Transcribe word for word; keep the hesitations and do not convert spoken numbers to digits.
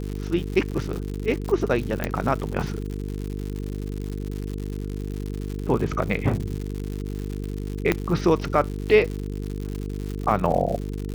スイ X、X がいいんじゃないかなと思います。どうですかね。X を使って、あの、